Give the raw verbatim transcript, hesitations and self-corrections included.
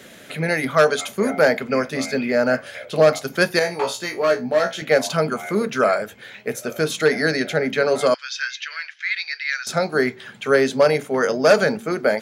Community Harvest Food Bank of Northeast Indiana to launch the fifth annual statewide March Against Hunger food drive. It's the fifth straight year the Attorney General's office has joined Feeding Indiana's Hungry to raise money for eleven food banks.